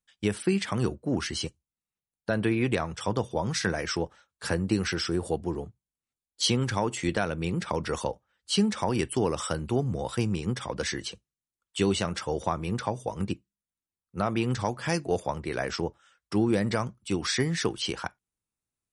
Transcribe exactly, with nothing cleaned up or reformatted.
也非常有故事性。但对于两朝的皇室来说，肯定是水火不容。清朝取代了明朝之后，清朝也做了很多抹黑明朝的事情，就像丑化明朝皇帝。拿明朝开国皇帝来说，朱元璋就深受其害。